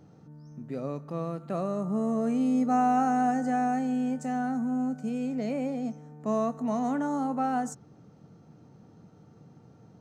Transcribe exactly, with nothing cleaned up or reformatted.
ব্যাকত হইবা যাই চাহুথিলে পক্মণ বাস